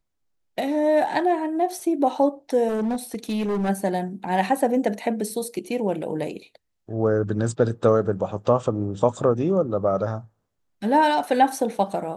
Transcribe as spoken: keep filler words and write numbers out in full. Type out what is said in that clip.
آه، انا عن نفسي بحط نص كيلو مثلا، على حسب انت بتحب الصوص كتير ولا قليل. وبالنسبة للتوابل بحطها في الفقرة دي ولا بعدها؟ لا لا، في نفس الفقرة.